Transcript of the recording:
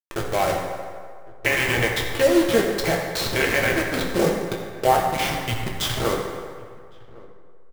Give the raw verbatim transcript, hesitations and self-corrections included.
Goodbye. And in an exchange of texts, and at this point, why should he